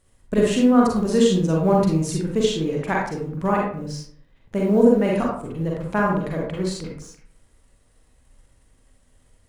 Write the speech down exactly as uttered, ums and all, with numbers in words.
But if Schumann's compositions are wanting in superficially attractive and brightness, they more than make up for it in their profounder characteristics.